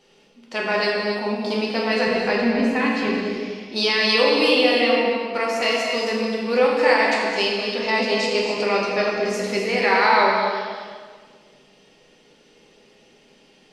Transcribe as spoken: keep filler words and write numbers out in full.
trabalhando com química, mas aplicada administrativa. E aí eu via, né, o processo todo é muito burocrático, tem muito reagente que é controlado pela Polícia Federal.